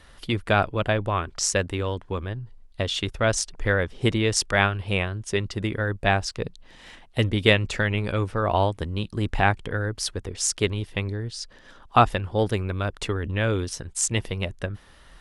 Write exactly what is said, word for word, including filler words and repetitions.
"You've got what I want," said the old woman, as she thrust a pair of hideous brown hands into the herb basket and began turning over all the neatly packed herbs with her skinny fingers, often holding them up to her nose and sniffing at them.